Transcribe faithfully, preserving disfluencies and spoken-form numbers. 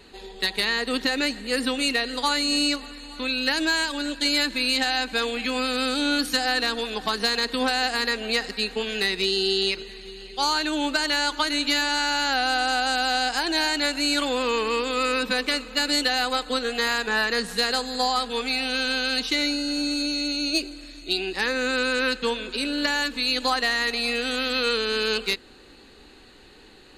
تكاد تميز من الغيظ كلما ألقي فيها فوج سألهم خزنتها ألم يأتكم نذير قالوا بلى قد جاءنا نذير فكذبنا وقلنا ما نزل الله من شيء إن أنتم إلا في ضلال كبير.